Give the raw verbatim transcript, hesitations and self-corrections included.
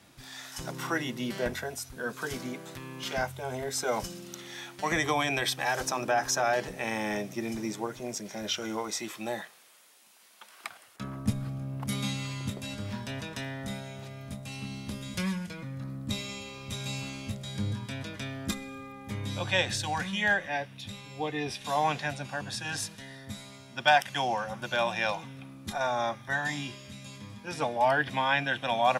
a pretty deep entrance, or a pretty deep shaft down here. So we're going to go in, there's some adits on the back side, and get into these workings and kind of show you what we see from there. Okay, so we're here at what is, for all intents and purposes, the back door of the Bell Hill. Uh, very, this is a large mine. There's been a lot of